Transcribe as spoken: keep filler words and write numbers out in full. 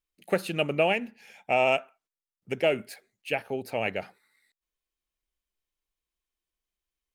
question number nine. Uh, the GOAT, Jack or Tiger?